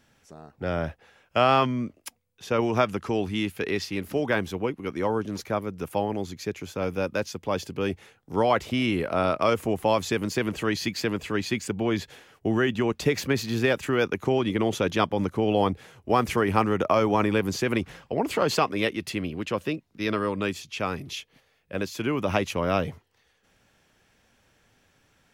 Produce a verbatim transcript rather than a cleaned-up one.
No. Um, so we'll have the call here for S E N. Four games a week. We've got the Origins covered, the finals, et cetera. So that, that's the place to be right here. Uh, oh four five seven, seven three six, seven three six. The boys will read your text messages out throughout the call. You can also jump on the call line one three hundred oh one eleven seventy. I want to throw something at you, Timmy, which I think the N R L needs to change, and it's to do with the H I A.